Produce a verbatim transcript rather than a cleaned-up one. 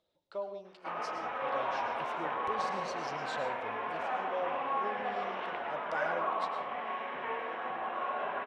going into liquidation, if your business is insolvent, if you are worrying about